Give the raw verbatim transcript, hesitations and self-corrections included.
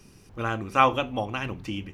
เวลาหนูเศร้าก็มองหน้าขนมจีนดิ